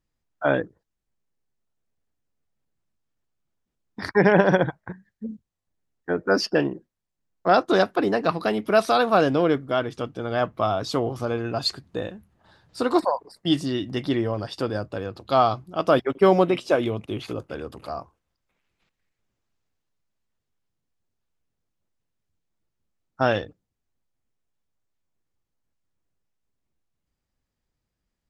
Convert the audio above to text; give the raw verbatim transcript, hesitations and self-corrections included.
はい。いや確かに。まああと、やっぱりなんか他にプラスアルファで能力がある人っていうのがやっぱ重宝されるらしくって、それこそスピーチできるような人であったりだとか、あとは余興もできちゃうよっていう人だったりだとか、はい。